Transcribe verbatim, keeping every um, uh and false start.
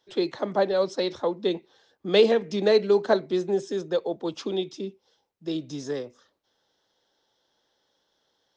to a company outside Gauteng may have denied local businesses the opportunity they deserve.